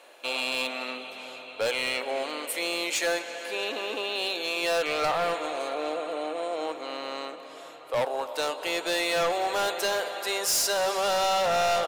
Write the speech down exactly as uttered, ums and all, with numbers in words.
بل هم في شك يلعبون فارتقب يوم تأتي السماء